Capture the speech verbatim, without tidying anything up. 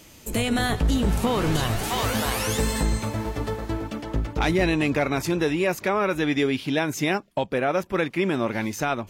Tema Informa. Hallan en Encarnación de Díaz cámaras de videovigilancia operadas por el crimen organizado.